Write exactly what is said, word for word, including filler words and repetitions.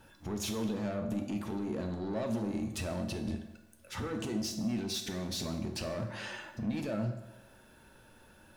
We're thrilled to have the equally and lovely, talented Hurricanes Nita Strings on guitar. Nita